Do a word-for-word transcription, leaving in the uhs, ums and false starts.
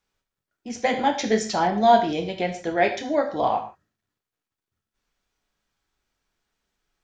He spent much of his time lobbying against the right to work law.